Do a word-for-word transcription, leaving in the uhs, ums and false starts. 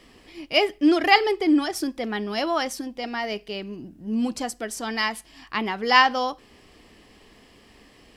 Es, no, realmente no es un tema nuevo, es un tema de que muchas personas han hablado.